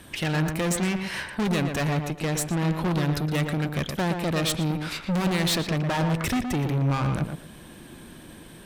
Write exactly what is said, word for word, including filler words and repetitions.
jelentkezni. Hogyan tehetik ezt meg, hogyan tudják önöket felkeresni, van esetleg bármi kritériuma annak,